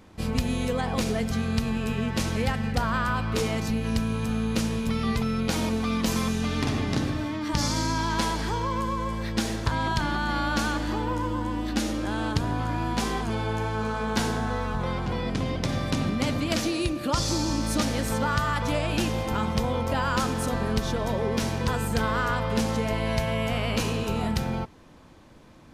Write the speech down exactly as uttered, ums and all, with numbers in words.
Chvíle odletí, jak pápěří. Nevěřím chlapům, co mě sváděj, a holkám, co mi lžou a záviděj.